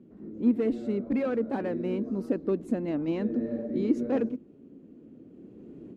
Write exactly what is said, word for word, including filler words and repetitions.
investir prioritariamente no setor de saneamento e espero que